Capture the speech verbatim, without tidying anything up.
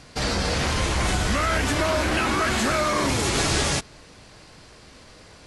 Merge mode number two!